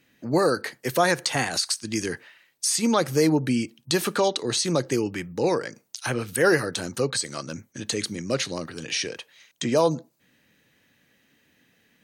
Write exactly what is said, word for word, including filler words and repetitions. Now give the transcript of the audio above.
work if I have tasks that either seem like they will be difficult or seem like they will be boring. I have a very hard time focusing on them, and it takes me much longer than it should. Do y'all